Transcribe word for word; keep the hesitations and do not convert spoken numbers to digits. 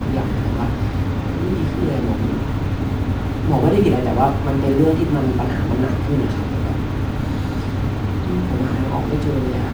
อย่างว่านี่คืออะไรผมบอกว่าได้ผิดอะไรแต่ว่ามันเป็นเรื่องที่มันปัญหามันหนักขึ้นนะครับผมหาทางออกไม่เจอเลย